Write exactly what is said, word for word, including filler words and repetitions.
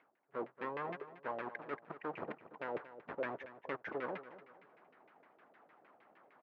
The worldwide reputation of Project Control.